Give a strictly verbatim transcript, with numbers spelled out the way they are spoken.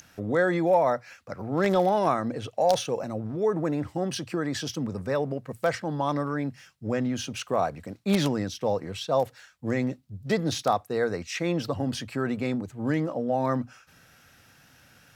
where you are, but Ring Alarm is also an award-winning home security system with available professional monitoring when you subscribe. You can easily install it yourself. Ring didn't stop there. They changed the home security game with Ring Alarm